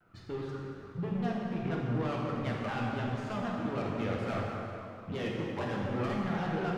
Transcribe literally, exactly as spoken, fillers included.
dengan tiga buah pernyataan yang sangat luar biasa, yaitu pada mulanya adalah